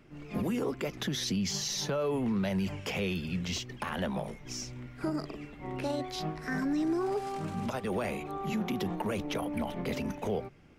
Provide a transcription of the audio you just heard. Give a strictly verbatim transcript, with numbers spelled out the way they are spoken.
We'll get to see so many caged animals. Caged animals? By the way, you did a great job not getting caught.